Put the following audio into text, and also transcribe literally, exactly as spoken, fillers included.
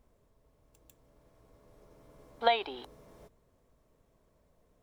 Lady.